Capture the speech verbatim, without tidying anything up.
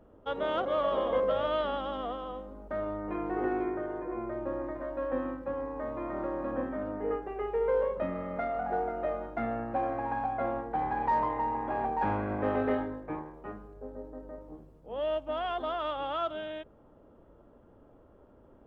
Ovaları